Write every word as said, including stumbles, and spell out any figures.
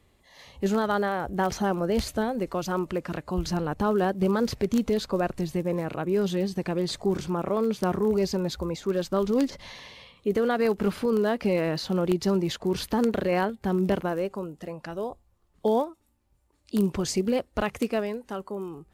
És una dona d'alçada modesta, de cos ample que recolza en la taula, de mans petites cobertes de venes rabioses, de cabells curts marrons, d'arrugues en les comissures dels ulls, i té una veu profunda que sonoritza un discurs tan real, tan verdader com trencador o impossible, pràcticament tal com